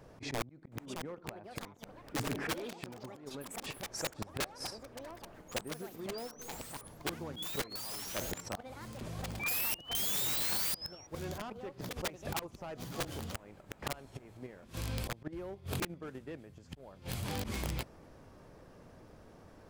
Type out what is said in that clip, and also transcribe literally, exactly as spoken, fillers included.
you could do in your classroom is the creation of a real image, such as this. But is it real? We're going to show you how we set this up. When an object is placed outside the focal point of the concave mirror, a real inverted image is formed.